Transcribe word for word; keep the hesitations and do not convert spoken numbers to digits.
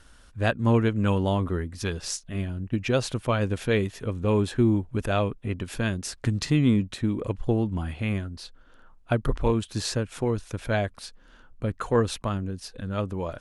That motive no longer exists, and to justify the faith of those who, without a defense, continued to uphold my hands, I propose to set forth the facts by correspondence and otherwise.